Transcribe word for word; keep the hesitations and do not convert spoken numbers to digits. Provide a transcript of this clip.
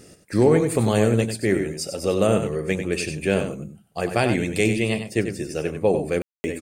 Drawing from my own experience as a learner of English and German, I value engaging activities that involve everyday